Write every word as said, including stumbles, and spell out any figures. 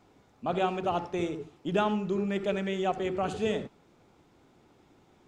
මගේ අම්මේ තාත්තේ ඉඩම් දුන්න එක නෙමෙයි අපේ ප්‍රශ්නේ.